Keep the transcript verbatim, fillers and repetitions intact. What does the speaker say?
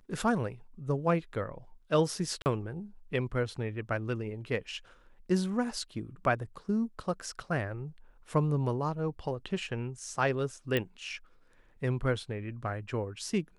Finally, the white girl, Elsie Stoneman, impersonated by Lillian Gish, is rescued by the Ku Klux Klan from the mulatto politician Silas Lynch, impersonated by George Seigman.